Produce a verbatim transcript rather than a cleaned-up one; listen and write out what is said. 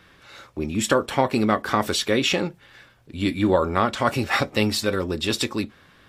When you start talking about confiscation, you, you are not talking about things that are logistically